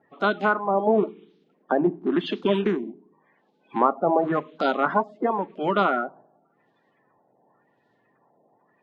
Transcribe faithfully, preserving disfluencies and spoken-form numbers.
మతధర్మము అని తెలుసుకోండి. మతము యొక్క రహస్యము కూడా